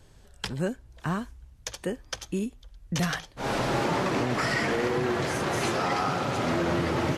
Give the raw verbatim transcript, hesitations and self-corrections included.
V A T I dan.